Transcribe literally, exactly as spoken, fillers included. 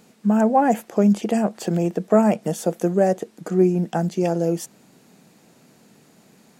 My wife pointed out to me the brightness of the red, green and yellow